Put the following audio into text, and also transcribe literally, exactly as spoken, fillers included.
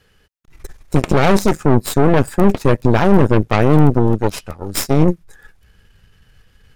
Die gleiche Funktion erfüllt der kleinere Beienburger Stausee.